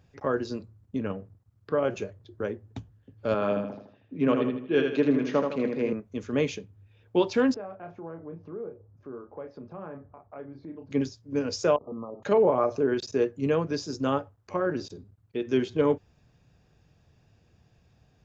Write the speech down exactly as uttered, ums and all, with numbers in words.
partisan, you know, project, right? Uh, you know, uh, giving the Trump campaign information. Well, it turns out after I went through it for quite some time, I, I was able to going to sell to my co-authors that, you know, this is not partisan. It, there's no